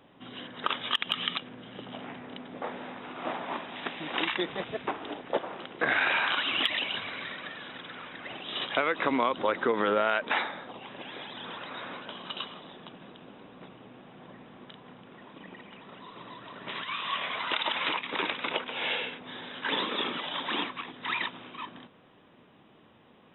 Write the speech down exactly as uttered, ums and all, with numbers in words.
Have it come up like over that.